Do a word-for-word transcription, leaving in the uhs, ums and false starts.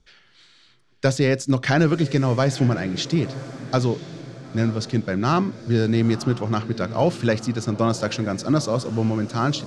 dass ja jetzt noch keiner wirklich genau weiß, wo man eigentlich steht. Also nennen wir das Kind beim Namen, wir nehmen jetzt Mittwochnachmittag auf, vielleicht sieht es am Donnerstag schon ganz anders aus, aber momentan steht